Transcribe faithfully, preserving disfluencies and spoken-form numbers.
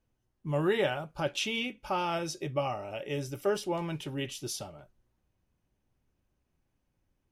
Maria Pachi Paz Ibarra is the first woman to reach the summit.